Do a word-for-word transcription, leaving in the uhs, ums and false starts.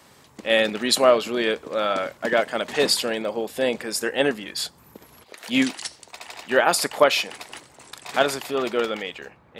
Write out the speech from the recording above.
And the reason why I was really, uh, I got kind of pissed during the whole thing, because they're interviews. You, you're asked a question. How does it feel to go to the major?